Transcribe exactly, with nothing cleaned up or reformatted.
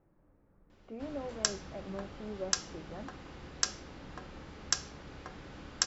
Do you know where is Admiralty West Prison?